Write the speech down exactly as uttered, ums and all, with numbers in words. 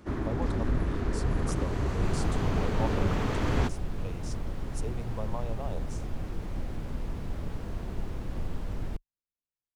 By what other means wouldst thou propose to avoid honor into this place, saving by my alliance?